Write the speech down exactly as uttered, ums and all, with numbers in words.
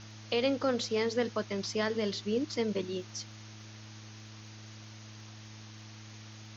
Eren conscients del potencial dels vins envellits.